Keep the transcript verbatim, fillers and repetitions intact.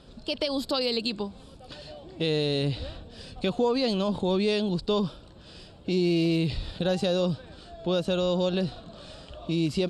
¿Qué te gustó hoy del equipo? Eh, que jugó bien, ¿no? Jugó bien, gustó y gracias a Dios pude hacer dos goles y siempre